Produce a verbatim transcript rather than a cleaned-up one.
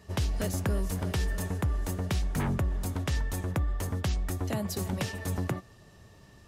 Let's go. Dance with me.